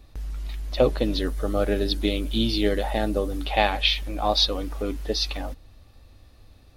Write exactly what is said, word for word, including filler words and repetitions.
Tokens are promoted as being easier to handle than cash and also include discounts.